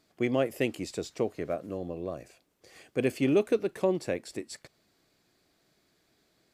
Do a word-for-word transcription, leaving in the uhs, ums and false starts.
we might think he's just talking about normal life. But if you look at the context, it's